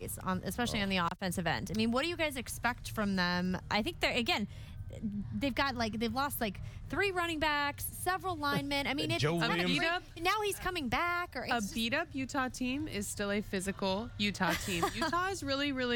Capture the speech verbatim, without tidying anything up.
on, especially oh. on the offensive end. I mean, what do you guys expect from them? I think they're, again, they've got like, they've lost like three running backs, several linemen. I mean, it's Joe kind of beat up. Now he's coming back. Or a beat up Utah team is still a physical Utah team. Utah is really, really